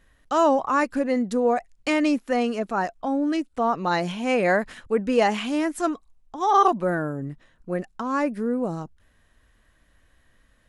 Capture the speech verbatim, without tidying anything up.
Oh, I could endure anything if I only thought my hair would be a handsome auburn when I grew up.